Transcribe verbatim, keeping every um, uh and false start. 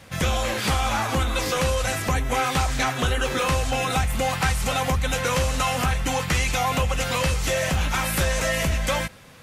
Go hard, I run the show, that's right, while I've got money to blow. More lights, more ice when I walk in the door. No hype, do it big all over the globe, yeah, I said it.